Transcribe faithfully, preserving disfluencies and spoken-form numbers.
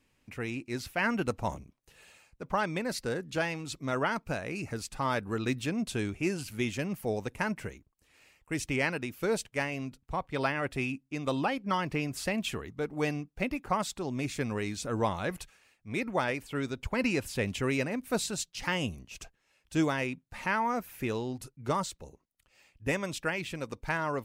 country is founded upon. The Prime Minister, James Marape, has tied religion to his vision for the country. Christianity first gained popularity in the late nineteenth century, but when Pentecostal missionaries arrived midway through the twentieth century, an emphasis changed to a power-filled gospel. Demonstration of the power of